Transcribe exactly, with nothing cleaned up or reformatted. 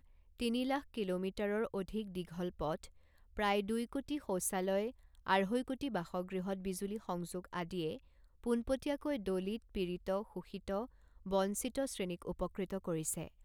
তিনি লাখ কিলোমিটাৰৰ অধিক দীঘল পথ, প্ৰায় দুই কোটি শৌচালয়, আঢ়ৈ কোটি বাসগৃহত বিজুলী সংযোগ আদিয়ে পোনপটীয়াকৈ দলিত, পীড়িত, শোষিত, বঞ্চিত শ্ৰেণীক উপকৃত কৰিছে।